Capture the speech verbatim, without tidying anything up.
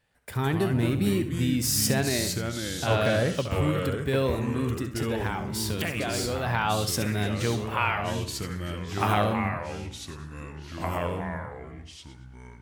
Kind of, maybe the Senate, Senate. Uh, okay. approved okay. a bill and moved it to the House. So it's got to go to the House, and then Joe Biden.